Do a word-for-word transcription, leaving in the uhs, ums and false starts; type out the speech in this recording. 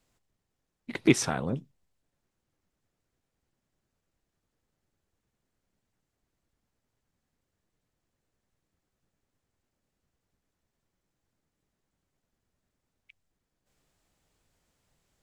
You could be silent.